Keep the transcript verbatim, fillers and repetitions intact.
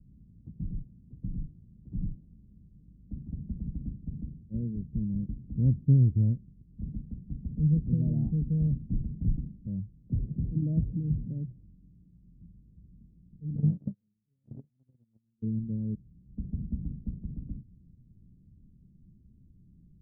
There's a teammate. They're upstairs, right? He's upstairs in the hotel. Okay. He left me, so. He left. Don't worry.